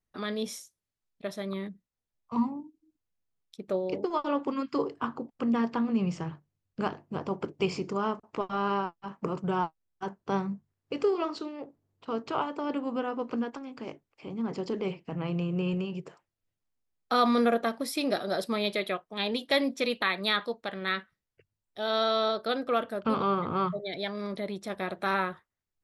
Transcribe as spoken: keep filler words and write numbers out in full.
manis rasanya. Oh, gitu. Itu walaupun untuk aku pendatang nih misal, nggak nggak tahu petis itu apa, baru datang, itu langsung cocok atau ada beberapa pendatang yang kayak kayaknya nggak cocok deh karena ini ini ini gitu. Uh, menurut aku sih nggak nggak semuanya cocok. Nah ini kan ceritanya aku pernah uh, kan keluargaku uh, uh, uh. banyak yang dari Jakarta.